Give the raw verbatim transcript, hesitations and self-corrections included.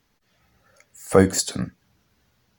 Folkestone.